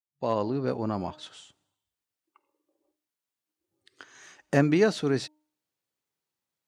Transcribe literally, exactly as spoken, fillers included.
bağlı ve ona mahsus. Enbiya suresi